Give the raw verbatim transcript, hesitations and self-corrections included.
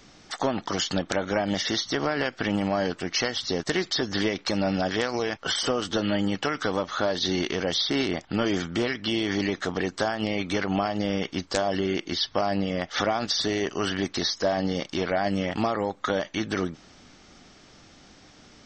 В конкурсной программе фестиваля принимают участие тридцать две киноновеллы, созданные не только в Абхазии и России, но и в Бельгии, Великобритании, Германии, Италии, Испании, Франции, Узбекистане, Иране, Марокко и других.